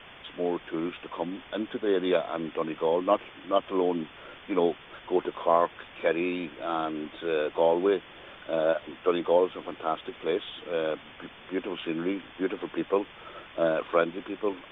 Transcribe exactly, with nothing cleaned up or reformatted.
more tourists to come into the area and Donegal, not not alone, you know, go to Cork, Kerry and uh, Galway. Uh, Donegal is a fantastic place, uh, beautiful scenery, beautiful people, uh, friendly people.